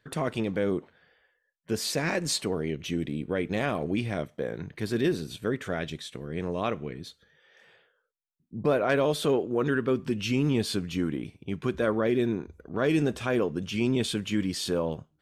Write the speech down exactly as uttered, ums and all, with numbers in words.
We're talking about the sad story of Judy right now. We have been, because it is, it's a very tragic story in a lot of ways. But I'd also wondered about the genius of Judy. You put that right in, right in the title, The Genius of Judy Sill.